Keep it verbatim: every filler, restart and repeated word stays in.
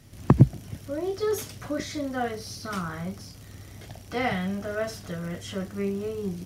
We're just pushing those sides, then the rest of it should be easy.